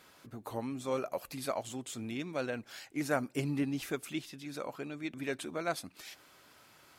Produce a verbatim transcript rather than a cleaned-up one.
bekommen soll, auch diese auch so zu nehmen, weil dann ist er am Ende nicht verpflichtet, diese auch renoviert wieder zu überlassen.